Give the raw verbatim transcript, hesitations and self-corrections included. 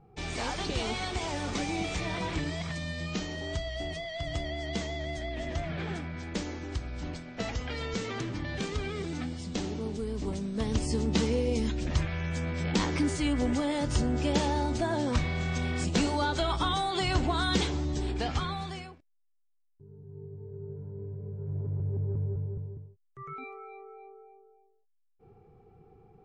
I can see when we're together. So you are the only one, the only one.